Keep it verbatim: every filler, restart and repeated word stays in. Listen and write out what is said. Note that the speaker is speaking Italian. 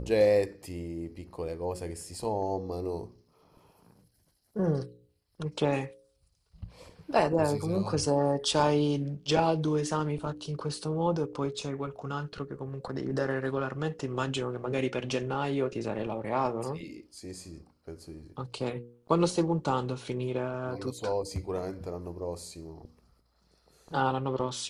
oggetti, piccole cose che si sommano, Mm, ok. Beh, dai, così comunque siamo. se c'hai già due esami fatti in questo modo e poi c'hai qualcun altro che comunque devi dare regolarmente, immagino che magari per gennaio ti sarei laureato, no? Sì, sì, sì, penso di sì. Ok. Quando stai puntando a finire Non lo tutto? so, sicuramente l'anno prossimo. Ah, l'anno prossimo.